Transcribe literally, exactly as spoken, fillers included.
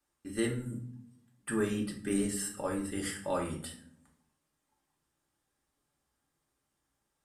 Ddim dweud beth oedd eich oed.